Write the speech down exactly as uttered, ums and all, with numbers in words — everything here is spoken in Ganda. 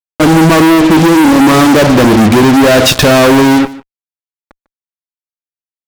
oluvannyuma lw'okulya ennyama ng'adda mu bigere bya kitaawe